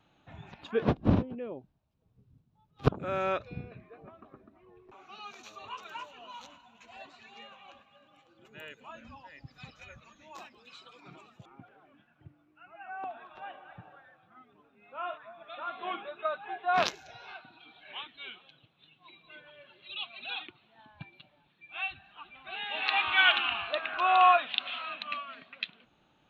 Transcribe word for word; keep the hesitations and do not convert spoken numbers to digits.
three nil. Uh,